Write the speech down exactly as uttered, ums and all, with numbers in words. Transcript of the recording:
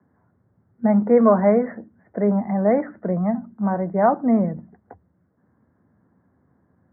Men kin wol heech springe en leech springe, mar it jout neat.